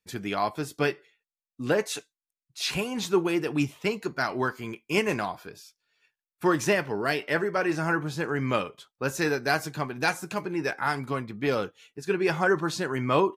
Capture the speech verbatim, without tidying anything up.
to the office, but let's change the way that we think about working in an office. For example, right? Everybody's one hundred percent remote. Let's say that that's a company. That's the company that I'm going to build. It's going to be one hundred percent remote.